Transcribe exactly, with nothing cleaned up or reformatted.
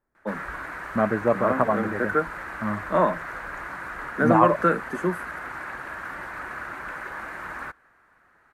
ما بالظبط اه طبعا فاهم الفكرة؟ اه اه لازم مع برضه ت- تشوف